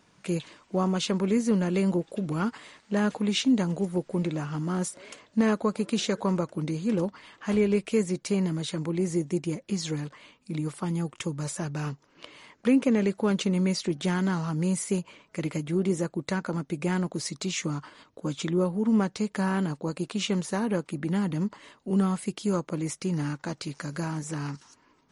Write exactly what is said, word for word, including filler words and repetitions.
wa mashambulizi una lengo kubwa la kulishinda nguvu kundi la Hamas na kuhakikisha kwamba kundi hilo halielekezi tena mashambulizi dhidi ya Israel iliyofanya Oktoba saba. Blinken alikuwa nchini Misri jana Alhamisi katika juhudi za kutaka mapigano kusitishwa, kuachiliwa huru mateka na kuhakikisha msaada wa kibinadamu unawafikia wa Palestina katika Gaza.